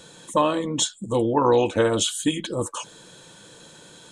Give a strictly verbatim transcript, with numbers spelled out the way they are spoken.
Finds the world has feet of clay.